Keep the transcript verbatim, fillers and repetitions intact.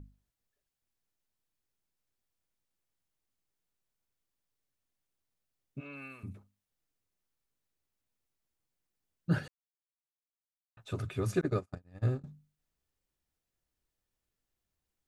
うん。ちょっと気をつけてくださいね。